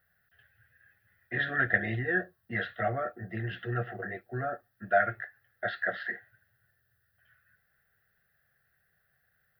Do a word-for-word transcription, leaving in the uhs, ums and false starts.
És d'una canella i es troba dins d'una fornícula d'arc escarser.